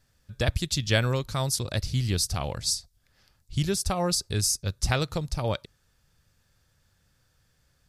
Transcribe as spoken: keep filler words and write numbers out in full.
Deputy General Counsel at Helios Towers. Helios Towers is a telecom tower